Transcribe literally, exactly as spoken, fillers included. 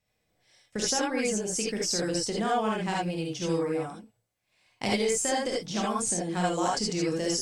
For some reason, the Secret Service did not want him having any jewelry on, and it is said that Johnson had a lot to do with this